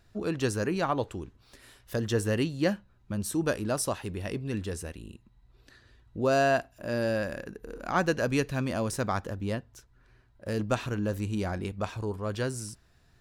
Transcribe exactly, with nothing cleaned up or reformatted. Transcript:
والجزرية على طول، فالجزرية منسوبة إلى صاحبها ابن الجزري. وعدد أبياتها مئة وسبعة أبيات. البحر الذي هي عليه بحر الرجز،